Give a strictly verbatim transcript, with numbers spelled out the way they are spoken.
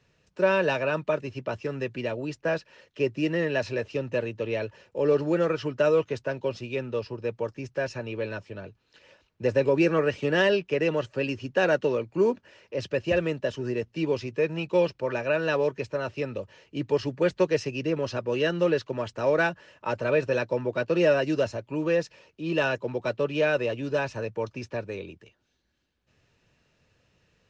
La gran participación de piragüistas que tienen en la selección territorial o los buenos resultados que están consiguiendo sus deportistas a nivel nacional. Desde el gobierno regional queremos felicitar a todo el club, especialmente a sus directivos y técnicos, por la gran labor que están haciendo y por supuesto que seguiremos apoyándoles como hasta ahora a través de la convocatoria de ayudas a clubes y la convocatoria de ayudas a deportistas de élite.